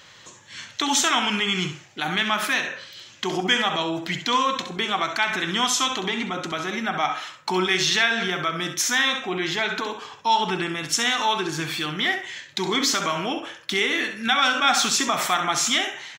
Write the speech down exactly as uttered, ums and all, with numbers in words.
Tokosala nini la même affaire. Tokobenga ba hôpitaux, tokobenga ba cadre nyonso, tobengi bato bazali na ba collégial ya ba médecin, collégial to ordre des médecins, ordre des infirmiers, tokoyebisa bango ke na ba associé ba pharmacien